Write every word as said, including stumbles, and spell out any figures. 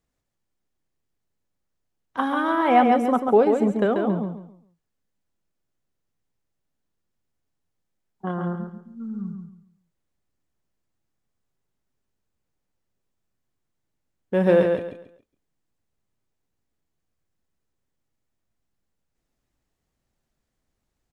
Ah, é a mesma coisa, então? Ah, aham.